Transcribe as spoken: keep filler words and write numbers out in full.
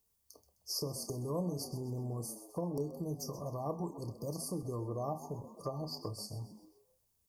Šios kelionės minimos to laikmečio arabų ir persų geografų raštuose.